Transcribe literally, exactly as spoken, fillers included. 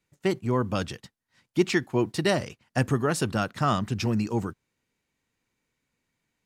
fit your budget. Get your quote today at Progressive dot com to join the over